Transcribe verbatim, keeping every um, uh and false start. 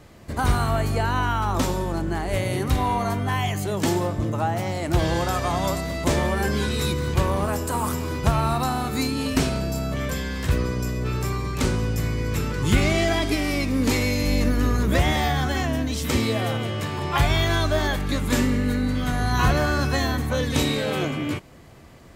Aber ja, oder nein, oder nein, so wurden rein, oder raus, oder nie, oder doch, aber wie? Jeder gegen jeden werden nicht wir. Einer wird gewinnen, alle werden verlieren.